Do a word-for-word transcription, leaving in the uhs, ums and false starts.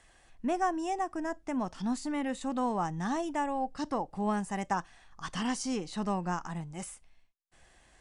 目が見えなくなっても楽しめる書道はないだろうかと考案された新しい書道があるんです。